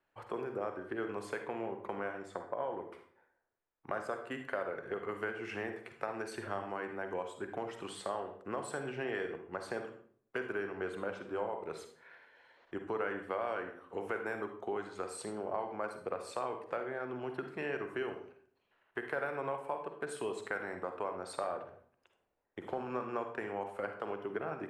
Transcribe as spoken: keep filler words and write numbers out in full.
Oportunidade, viu? Não sei como, como é aí em São Paulo, mas aqui, cara, eu, eu vejo gente que tá nesse ramo aí, negócio de construção, não sendo engenheiro, mas sendo pedreiro mesmo, mestre de obras, e por aí vai, ou vendendo coisas assim, ou algo mais braçal, que tá ganhando muito dinheiro, viu? Porque querendo ou não, falta pessoas querendo atuar nessa área. E como não não tem uma oferta muito grande,